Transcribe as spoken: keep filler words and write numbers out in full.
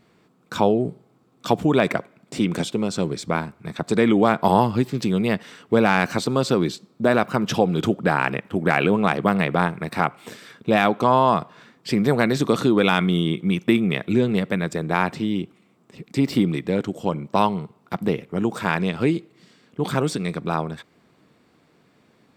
เขาเขาพูดอะไรกับทีม customer service บ้างนะครับจะได้รู้ว่าอ๋อเฮ้ยจริงๆแล้วเนี่ยเวลา customer service ได้รับคำชมหรือถูกด่าเนี่ยถูกด่าเรื่องอะไรบ้างไงบ้างนะครับแล้วก็สิ่งที่สำคัญที่สุดก็คือเวลามีมีติ้งเนี่ยเรื่องนี้เป็น agenda ที่ที่ทีม leader ทุกคนต้องอัปเดตว่าลูกค้าเนี่ยเฮ้ยลูกค้ารู้สึกไงกับเรานะ